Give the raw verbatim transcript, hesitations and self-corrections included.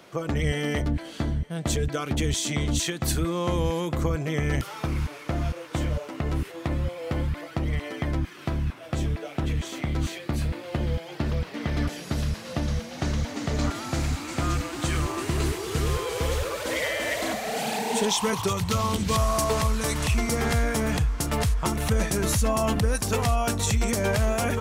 کنی، چه درکشی چه تو کنی. چشم تو دنبال کیه؟ حرف حساب تا چیه؟